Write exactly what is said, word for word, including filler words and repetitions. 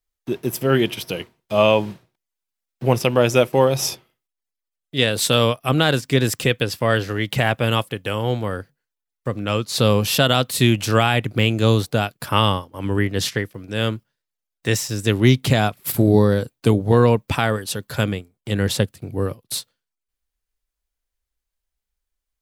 it's very interesting. Um, want to summarize that for us? Yeah, so I'm not as good as Kip as far as recapping off the dome or from notes. So shout out to dried mangoes dot com. I'm reading it straight from them. This is the recap for The World Pirates Are Coming, Intersecting Worlds.